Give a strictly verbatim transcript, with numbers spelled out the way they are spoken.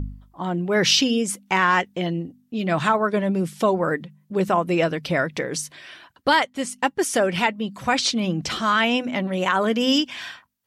on where she's at and, you know, how we're going to move forward with all the other characters. But this episode had me questioning time and reality.